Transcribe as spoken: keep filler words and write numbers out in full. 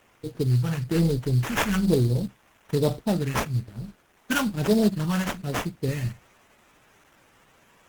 이번에 게임을 좀 실시한 걸로 제가 파악을 했습니다. 그런 과정을 감안해서 봤을 때